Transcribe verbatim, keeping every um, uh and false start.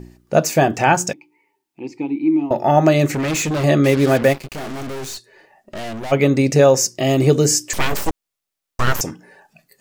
That's fantastic. I just got to email all my information to him, maybe my bank account numbers and login details, and he'll just transfer. Awesome.